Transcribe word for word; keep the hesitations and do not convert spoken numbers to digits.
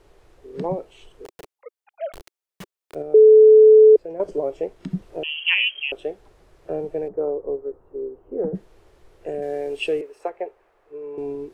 launched. Uh, so now it's launching. Uh, launching. I'm going to go over to here and show you the second um,